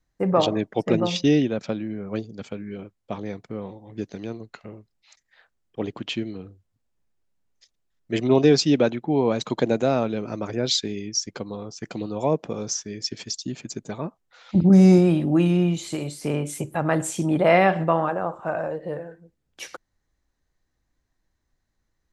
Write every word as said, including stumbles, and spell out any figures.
C'est J'en ai bon, pour c'est bon. planifier, il a fallu, euh, oui, il a fallu euh, parler un peu en, en vietnamien, donc euh, pour les coutumes. euh. Mais je me demandais aussi, bah, du coup, est-ce qu'au Canada, le- un mariage, c'est c'est comme, un- c'est comme en Europe, euh, c'est c'est festif, et cetera. Oui, oui, c'est, c'est, c'est pas mal similaire. Bon, alors, euh, euh, tu